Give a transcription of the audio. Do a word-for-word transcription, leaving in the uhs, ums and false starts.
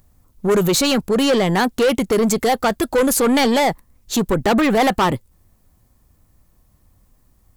ஒரு விஷயம் புரியலன்னா கேட்டு தெரிஞ்சுக்க கத்துக்கோன்னு சொன்னேன்ல, இப்போ டபுள் வேலை பாரு.